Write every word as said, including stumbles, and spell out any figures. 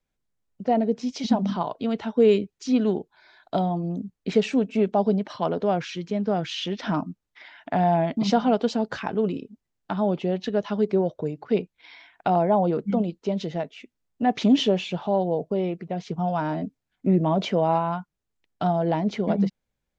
在那个机器上嗯。跑，因为它会记录，嗯，一些数据，包括你跑了多少时间、多少时长，呃，消耗嗯。了多少卡路里，然后我觉得这个它会给我回馈，呃，让我有动嗯。力坚持下去。那平时的时候，我会比较喜欢玩羽毛球啊，呃，篮球啊这些。嗯。